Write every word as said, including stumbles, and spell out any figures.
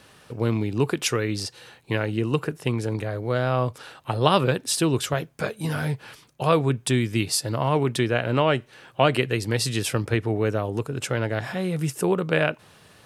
When we look at trees, you know, you look at things and go, well, I love it, still looks great, but, you know, I would do this and I would do that. And I, I get these messages from people where they'll look at the tree and I go, hey, have you thought about